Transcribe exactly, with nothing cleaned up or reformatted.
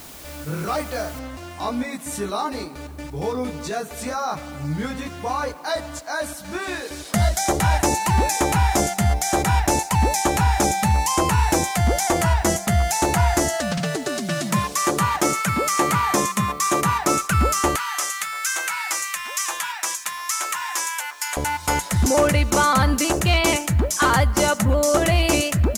Writer Amit Silani, भोरू जैसिया, music by H S B. मोड़ी बांध के आज भोरे